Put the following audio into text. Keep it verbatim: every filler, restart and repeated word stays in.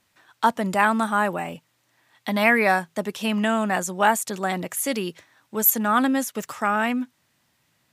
up and down the highway. An area that became known as West Atlantic City was synonymous with crime